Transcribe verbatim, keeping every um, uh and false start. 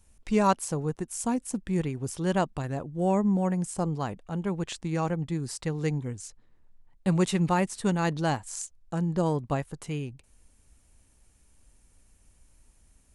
Piazza, with its sights of beauty, was lit up by that warm morning sunlight under which the autumn dew still lingers, and which invites to an idlesse undulled by fatigue.